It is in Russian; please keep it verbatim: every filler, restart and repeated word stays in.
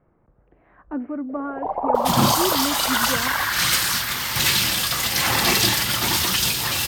Акбарбаш, я буду для тебя.